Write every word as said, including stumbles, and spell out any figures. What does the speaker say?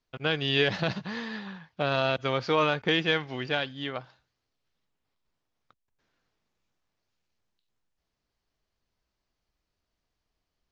那你呃怎么说呢？可以先补一下一吧。